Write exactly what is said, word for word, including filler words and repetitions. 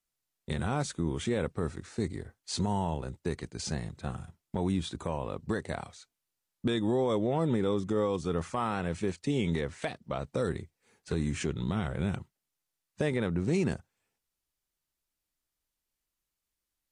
In high school, she had a perfect figure, small and thick at the same time, what we used to call a brick house. Big Roy warned me those girls that are fine at fifteen get fat by thirty, so you shouldn't marry them. Thinking of Davina,